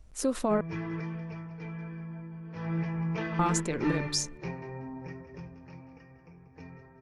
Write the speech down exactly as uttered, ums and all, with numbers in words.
so far past their lips.